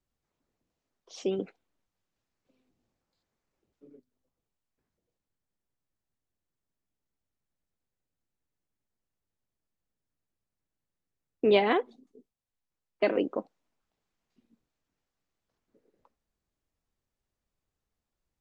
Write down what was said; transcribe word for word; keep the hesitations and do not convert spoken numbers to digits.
Sí, ya, qué rico.